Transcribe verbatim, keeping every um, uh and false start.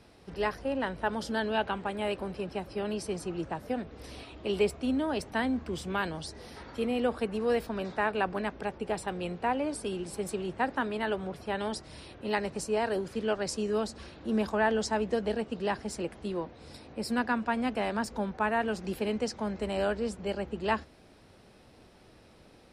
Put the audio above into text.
Reciclaje lanzamos una nueva campaña de concienciación y sensibilización. El destino está en tus manos. Tiene el objetivo de fomentar las buenas prácticas ambientales y sensibilizar también a los murcianos en la necesidad de reducir los residuos y mejorar los hábitos de reciclaje selectivo. Es una campaña que además compara los diferentes contenedores de reciclaje.